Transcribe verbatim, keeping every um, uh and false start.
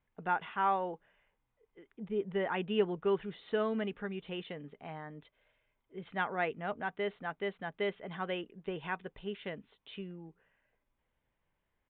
about how the the idea will go through so many permutations and it's not right. Nope, not this, not this, not this, and how they, they have the patience to